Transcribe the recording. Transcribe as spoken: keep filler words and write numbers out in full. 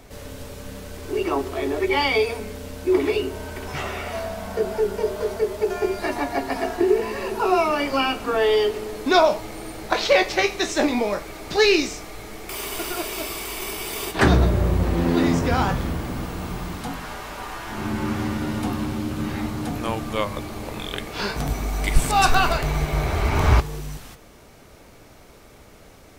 We gonna play another game, you and me. Oh, ain't life grand? No! I can't take this anymore! Please! Please, God. No, God, only gift. Fuck!